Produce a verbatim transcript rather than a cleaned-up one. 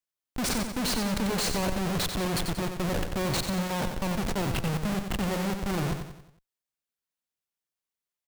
Listen to the slightly response to get that person not undertaking to the new